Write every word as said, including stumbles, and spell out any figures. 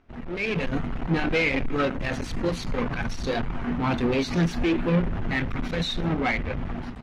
Later, Naber worked as a sports broadcaster, motivational speaker, and professional writer.